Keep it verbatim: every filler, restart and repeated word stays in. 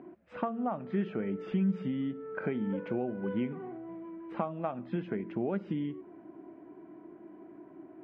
沧浪之水清兮，可以濯五缨；沧浪之水浊兮，